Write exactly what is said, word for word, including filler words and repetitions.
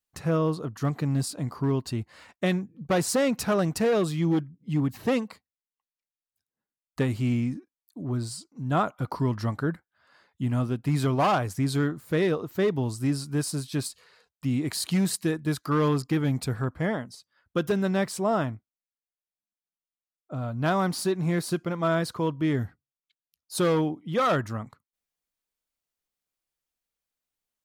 tales of drunkenness and cruelty. And by saying telling tales, you would you would think that he was not a cruel drunkard. You know, that these are lies, these are fa- fables, these this is just the excuse that this girl is giving to her parents. But then the next line, uh, now I'm sitting here sipping at my ice cold beer. So you are drunk.